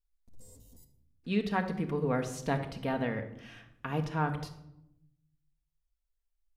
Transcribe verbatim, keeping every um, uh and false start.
You talk to people who are stuck together. I talked